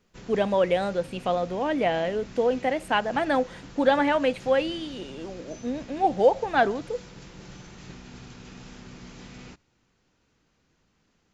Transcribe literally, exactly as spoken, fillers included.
Kurama olhando assim, falando, olha, eu tô interessada. Mas não, Kurama realmente foi um, um horror com o Naruto.